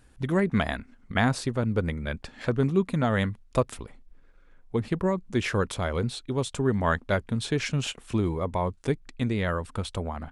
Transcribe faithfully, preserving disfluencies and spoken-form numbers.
The great man, massive and benignant, had been looking at him thoughtfully. When he broke the short silence, it was to remark that concessions flew about thick in the air of Costaguana.